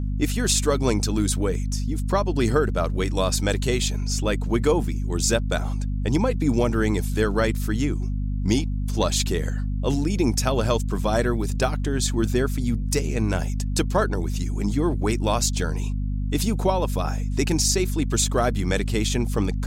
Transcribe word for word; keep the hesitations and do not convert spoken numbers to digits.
If you're struggling to lose weight, you've probably heard about weight loss medications like Wegovy or Zepbound, and you might be wondering if they're right for you. Meet PlushCare, a leading telehealth provider with doctors who are there for you day and night to partner with you in your weight loss journey. If you qualify, they can safely prescribe you medication from the